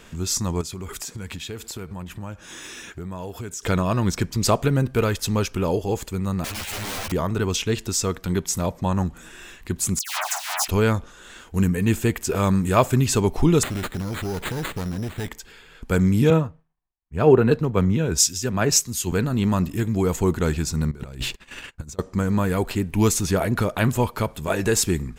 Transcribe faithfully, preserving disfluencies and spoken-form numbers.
wissen, aber so läuft es in der Geschäftswelt manchmal. Wenn man auch jetzt, keine Ahnung, es gibt im Supplement-Bereich zum Beispiel auch oft, wenn dann die andere was Schlechtes sagt, dann gibt es eine Abmahnung, gibt es ein teuer. Und im Endeffekt, ähm, ja, finde ich es aber cool, dass du das genau so erklärst. Im Endeffekt bei mir, ja, oder nicht nur bei mir, es ist ja meistens so, wenn dann jemand irgendwo erfolgreich ist in dem Bereich, dann sagt man immer, ja, okay, du hast das ja einfach gehabt, weil deswegen.